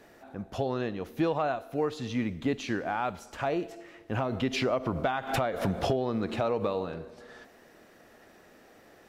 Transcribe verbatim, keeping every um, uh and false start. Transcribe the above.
and pulling in. You'll feel how that forces you to get your abs tight and how it gets your upper back tight from pulling the kettlebell in.